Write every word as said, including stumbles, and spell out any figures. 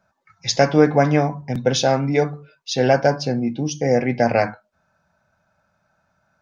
Estatuek baino, enpresa handiok zelatatzen dituzte herritarrak.